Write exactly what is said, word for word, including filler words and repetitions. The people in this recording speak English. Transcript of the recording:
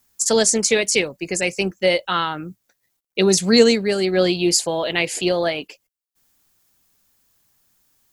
to listen to it too, because I think that um, it was really, really, really useful. And I feel like